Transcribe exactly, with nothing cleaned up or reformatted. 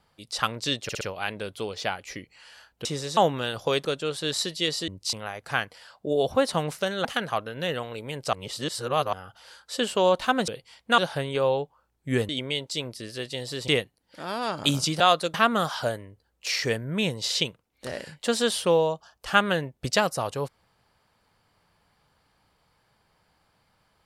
长治久安的做下去。其实像我们回个就是世界事情来看，我会从芬兰探讨的内容里面找你实时报道啊，是说他们那很有远一面镜子这件事情，啊，以及到这个他们很全面性，对，就是说他们比较早就